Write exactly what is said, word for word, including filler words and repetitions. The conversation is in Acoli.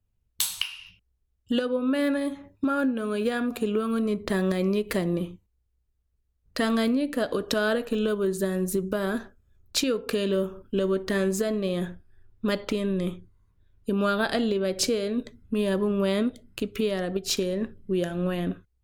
Lobo mene ma onongo yam kilwongo ni Tanganyika-ni. Tanganyika otore ki lobo Zanzibar ci okelo lobo Tanzania matin-ni i mwaka alip acel mia abungwen ki pyera abicel wiya angwen.